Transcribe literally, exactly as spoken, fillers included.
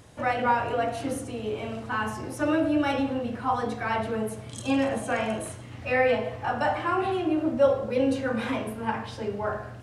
Write about electricity in classes. Some of you might even be college graduates in a science area, uh, but how many of you have built wind turbines that actually work?